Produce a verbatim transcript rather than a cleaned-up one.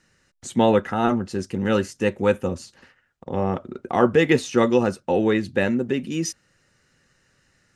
smaller conferences can really stick with us. Uh, our biggest struggle has always been the Big East.